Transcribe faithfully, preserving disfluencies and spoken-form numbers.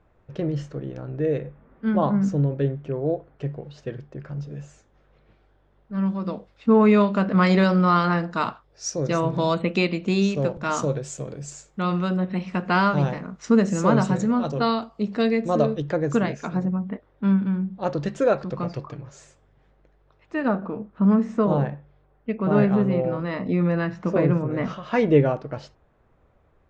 ケミストリーなんで、うんまあ、その勉強を結構してるっていう感じです。なるほど。商用科って、まあ、いろんななんか、そうです情ね。報、セキュリティとそう、そうか、です、そうです。論文の書き方みはい。たいな。そうですね。まだ始そうですね。まあと、った1ヶまだ月1ヶく月らいか、ですね。始まって。うんうん。あと、哲学とか取ってそっかそっか。ます。哲学、楽しそう。はい。結構ドはい、イツ人のあの、ね、有名な人がそうですね。いるもんね。ハハイデガーとか知